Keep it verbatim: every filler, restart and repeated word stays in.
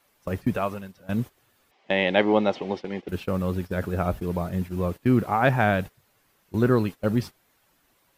It's like two thousand ten. And everyone that's been listening to the show knows exactly how I feel about Andrew Luck. Dude, I had literally every